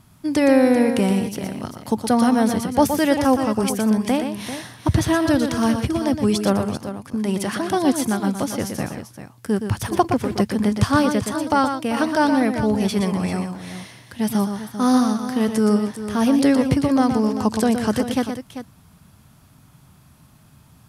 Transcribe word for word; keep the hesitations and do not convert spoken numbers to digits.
힘들게 이제 막 걱정하면서 이제 버스를 타고 가고 있었는데 앞에 사람들도 다 피곤해 보이시더라고요. 근데 이제 한강을 지나간 버스였어요. 그 창밖을 볼 때. 근데 다 이제 창밖에 한강을 보고 계시는 거예요. 그래서 아 그래도 다 힘들고 피곤하고 걱정이 가득했